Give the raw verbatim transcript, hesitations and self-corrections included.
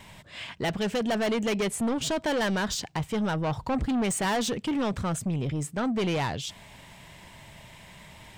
La préfète de la vallée de la Gatineau, Chantal Lamarche, affirme avoir compris le message que lui ont transmis les résidents de Déléage.